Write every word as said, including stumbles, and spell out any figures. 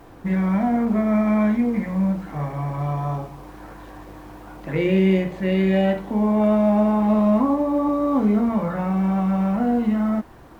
မြာဂာယုယောသာတရေစေကောယောရာယ